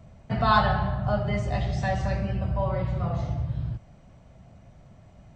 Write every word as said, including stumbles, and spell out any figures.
At the bottom of this exercise so I can get the full range of motion.